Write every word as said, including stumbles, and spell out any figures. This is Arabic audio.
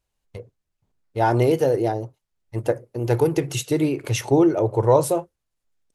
يعني ايه ده يعني؟ انت انت كنت بتشتري كشكول او كراسة